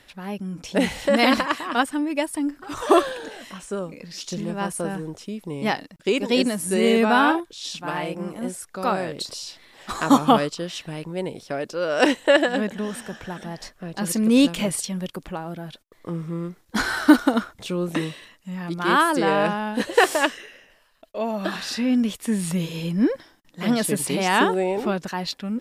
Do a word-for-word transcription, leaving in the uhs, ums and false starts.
Schweigen, tief. Nee, was haben wir gestern geguckt? Ach so, stille Wasser, Wasser sind tief. Nee. Ja, Reden, Reden ist Silber, Schweigen ist Gold. Aber heute schweigen wir nicht. Heute wird losgeplappert. Heute Aus dem Nähkästchen wird geplaudert. Mhm. Josie, ja, wie Maler. geht's dir? Oh, schön dich zu sehen. Lang ja, ist es her, vor drei Stunden.